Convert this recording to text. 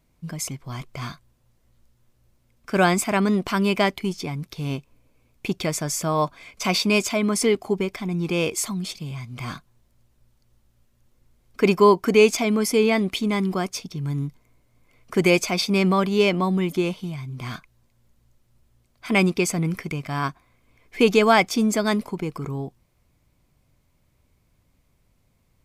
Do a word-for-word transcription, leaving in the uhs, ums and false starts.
것을 보았다. 그러한 사람은 방해가 되지 않게 비켜서서 자신의 잘못을 고백하는 일에 성실해야 한다. 그리고 그대의 잘못에 의한 비난과 책임은 그대 자신의 머리에 머물게 해야 한다. 하나님께서는 그대가 회개와 진정한 고백으로